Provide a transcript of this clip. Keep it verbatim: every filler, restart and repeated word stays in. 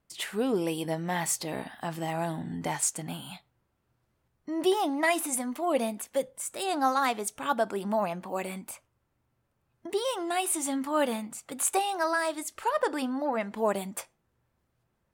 truly the master of their own destiny. Being nice is important, but staying alive is probably more important. Being nice is important, but staying alive is probably more important.